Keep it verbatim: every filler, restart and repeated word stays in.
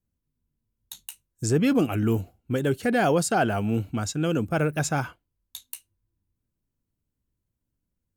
Zabibin allo mai ɗauke da wasu alamu masu launin farar ƙasa.